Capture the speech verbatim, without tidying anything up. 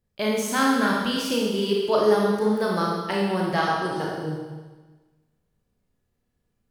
ꯑꯦꯟꯁꯥꯡ ꯅꯥꯄꯤꯁꯤꯡꯒꯤ ꯄꯣꯠꯂꯝ ꯄꯨꯝꯅꯃꯛ ꯑꯩꯉꯣꯟꯗ ꯎꯠꯂꯛꯎ꯫